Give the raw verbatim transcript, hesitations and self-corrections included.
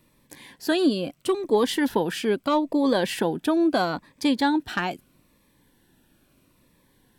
所以中国是否是高估了手中的这张牌？